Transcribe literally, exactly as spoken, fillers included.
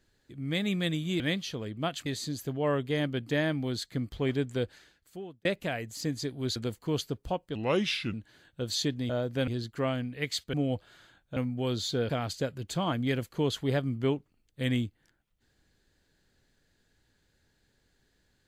many, many years, eventually, much since the Warragamba Dam was completed, the four decades since it was, of course, the population of Sydney uh, then has grown exponentially more than was uh, cast at the time. Yet, of course, we haven't built any